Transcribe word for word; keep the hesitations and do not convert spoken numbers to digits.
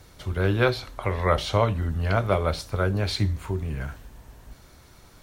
A les orelles el ressò llunyà de l'estranya simfonia.